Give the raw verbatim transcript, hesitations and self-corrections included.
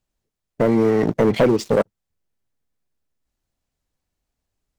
كان كان حلو الصراحة.